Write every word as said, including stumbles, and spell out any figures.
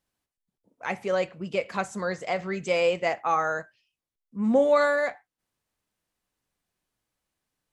I feel like we get customers every day that are more